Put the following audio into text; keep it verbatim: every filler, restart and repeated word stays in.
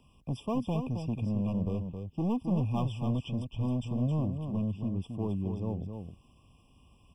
As far back as he can remember, he lived in the house from which his parents removed when he was four years old.